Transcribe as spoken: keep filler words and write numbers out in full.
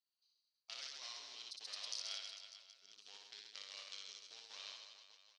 I like Robert Woods where I was at, in the fourth, uh, in the fourth round.